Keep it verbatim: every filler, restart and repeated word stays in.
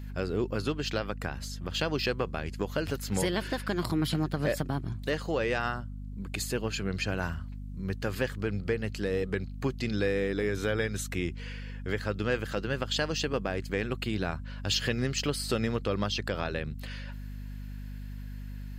אז הוא, אז הוא בשלב הכעס, ועכשיו הוא יושב בבית ואוכל את עצמו. זה לאו דווקא נכון מה שמות, אבל סבבה. איך הוא היה בכיסא ראש הממשלה, מתווך בין בנט, בין פוטין לזלנסקי, וכדומה וכדומה, ועכשיו הוא יושב בבית ואין לו קהילה, השכנים שלו שונאים אותו על מה שקרה להם.